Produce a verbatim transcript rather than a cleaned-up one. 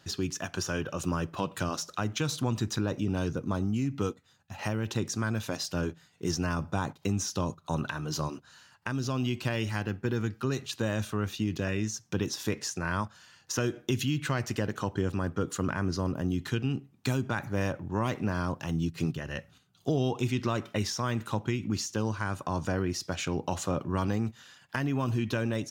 this week's episode of my podcast, I just wanted to let you know that my new book, A Heretic's Manifesto, is now back in stock on Amazon. Amazon U K had a bit of a glitch there for a few days, but it's fixed now. So if you tried to get a copy of my book from Amazon and you couldn't, go back there right now and you can get it. Or if you'd like a signed copy, we still have our very special offer running. Anyone who donates